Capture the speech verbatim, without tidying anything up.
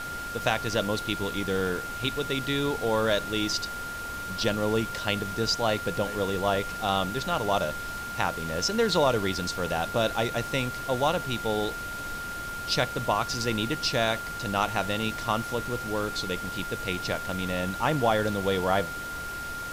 The fact is that most people either hate what they do or at least generally kind of dislike but don't really like. Um, there's not a lot of happiness, and there's a lot of reasons for that, but I, I think a lot of people check the boxes they need to check to not have any conflict with work so they can keep the paycheck coming in. I'm wired in the way where I've